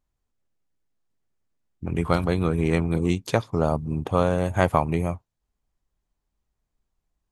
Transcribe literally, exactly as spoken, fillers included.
Mình đi khoảng bảy người thì em nghĩ chắc là mình thuê hai phòng đi không?